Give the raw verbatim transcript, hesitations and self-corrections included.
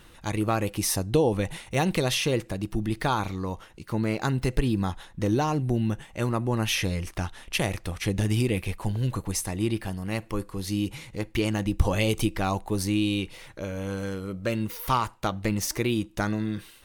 arrivare chissà dove, e anche la scelta di pubblicarlo come anteprima dell'album è una buona scelta. Certo, c'è da dire che comunque questa lirica non è poi così eh, piena di poetica o così eh, ben fatta, ben scritta, non...